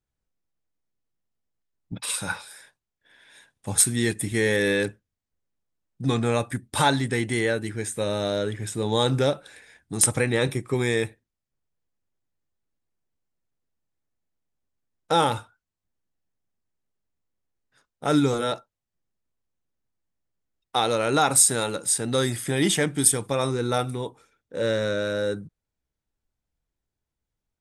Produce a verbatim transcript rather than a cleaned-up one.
Ah, posso dirti che non ho la più pallida idea di questa, di questa domanda. Non saprei neanche come... Ah, allora, allora l'Arsenal, se andò in finale di Champions, stiamo parlando dell'anno eh,